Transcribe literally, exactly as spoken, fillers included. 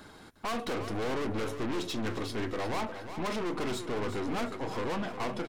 Автор твору для сповіщення про свої права може використовувати знак охорони авторського